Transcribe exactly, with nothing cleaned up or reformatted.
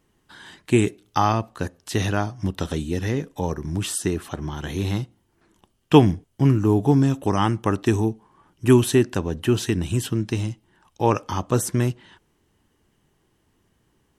کہ آپ کا چہرہ متغیر ہے اور مجھ سے فرما رہے ہیں تم ان لوگوں میں قرآن پڑھتے ہو جو اسے توجہ سے نہیں سنتے ہیں اور آپس میں